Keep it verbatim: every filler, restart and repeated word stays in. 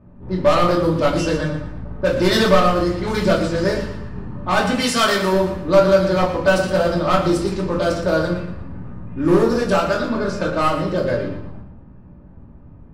बारह बजे लोग जागी सकते हैं, तो दिन के बारह बजे क्यों नहीं जागी सकते? अज भी साढ़े लोग अलग अलग जगह प्रोटेस्ट करा दें, हर डिस्ट्रिक्ट में प्रोटेस्ट करा दें, लोग तो जागन मगर सरकार नहीं जागा रही।